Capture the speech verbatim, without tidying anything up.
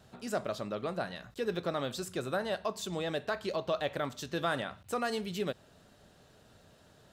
i zapraszam do oglądania. Kiedy wykonamy wszystkie zadania, otrzymujemy taki oto ekran wczytywania. Co na nim widzimy?